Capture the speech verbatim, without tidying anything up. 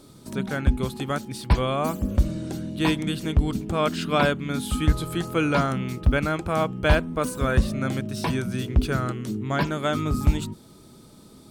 Der kleine Ghosty weint nicht wahr. Gegen dich einen guten Part schreiben ist viel zu viel verlangt. Wenn ein paar Bad Bass reichen, damit ich hier siegen kann. Meine Reime sind nicht